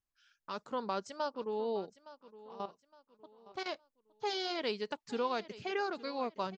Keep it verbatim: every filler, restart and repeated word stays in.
아, 그럼 마지막으로, 아, 호텔, 호텔에 이제 딱 들어갈 때 캐리어를 끌고 갈 거